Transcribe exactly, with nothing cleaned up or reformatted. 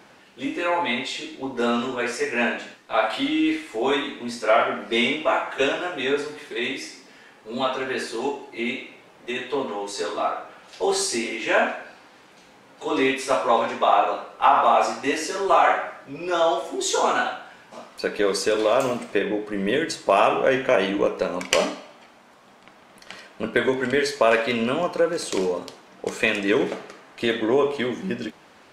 literalmente o dano vai ser grande. Aqui foi um estrago bem bacana mesmo que fez, um atravessou e detonou o celular. Ou seja, coletes à prova de bala à base de celular não funciona. Isso aqui é o celular onde pegou o primeiro disparo, aí caiu a tampa. Onde pegou o primeiro disparo aqui não atravessou, ó. Ofendeu, quebrou aqui o vidro.